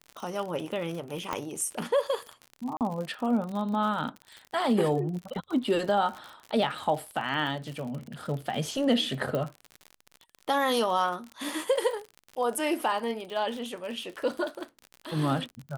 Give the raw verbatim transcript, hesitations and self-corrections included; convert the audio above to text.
好像我一个人也没啥意思。哦，超人妈妈，那有没有觉得，哎呀，好烦啊，这种很烦心的时刻？当然有啊，我最烦的你知道是什么时刻？什么时刻？